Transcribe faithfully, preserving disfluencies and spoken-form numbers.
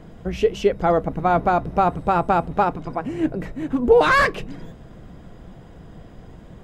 Shit, shit, power, power, power, power, power, power, power, power, power, power, black!